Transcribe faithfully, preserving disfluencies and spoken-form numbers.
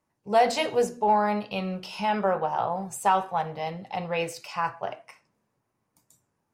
Leggett was born in Camberwell, South London, and raised Catholic.